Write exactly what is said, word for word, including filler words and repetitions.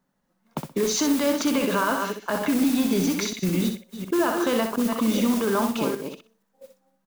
Le Sunday Telegraph a publié des excuses peu après la conclusion de l'enquête.